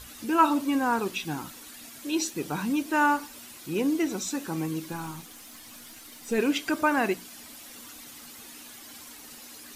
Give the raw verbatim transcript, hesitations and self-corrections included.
Byla hodně náročná, místy bahnitá, jindy zase kamenitá. Dceruška pana